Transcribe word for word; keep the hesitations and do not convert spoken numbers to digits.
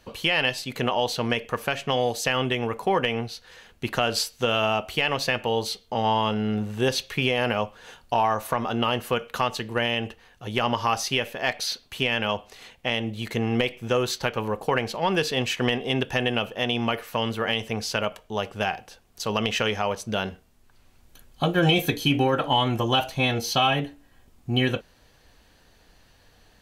A pianist, you can also make professional sounding recordings because the piano samples on this piano are from a nine foot concert grand, a Yamaha C F X piano, and you can make those type of recordings on this instrument independent of any microphones or anything set up like that. So let me show you how it's done. Underneath the keyboard on the left hand side, near the